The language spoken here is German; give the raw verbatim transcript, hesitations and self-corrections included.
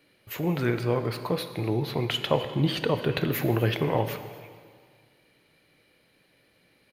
Telefonseelsorge ist kostenlos und taucht nicht auf der Telefonrechnung auf.